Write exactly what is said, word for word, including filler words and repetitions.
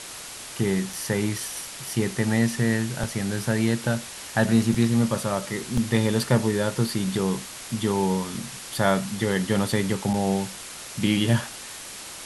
que seis, siete meses haciendo esa dieta. Al principio sí me pasaba que dejé los carbohidratos y yo, yo, o sea, yo, yo no sé yo cómo vivía.